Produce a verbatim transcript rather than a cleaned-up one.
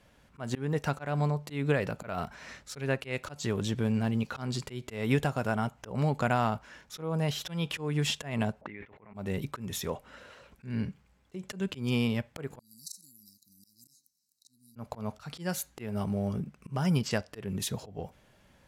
まあ、自分で宝物っていうぐらいだから、それだけ価値を自分なりに感じていて豊かだなって思うから、それをね人に共有したいなっていうところまで行くんですよ。うんっていった時にやっぱりこのこの書き出すっていうのはもう毎日やってるんですよ、ほぼ。